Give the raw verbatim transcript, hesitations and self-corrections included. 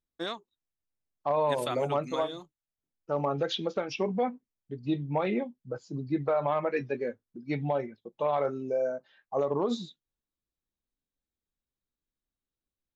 ميه. اه ينفع لو اعمله ما انت ما بميه؟ لو ما عندكش مثلا شوربه، بتجيب ميه، بس بتجيب بقى معاها مرقه دجاج، بتجيب ميه تحطها على ال- على الرز.